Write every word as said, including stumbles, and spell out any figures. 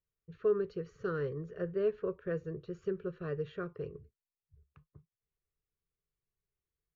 Informative signs are therefore present to simplify the shopping.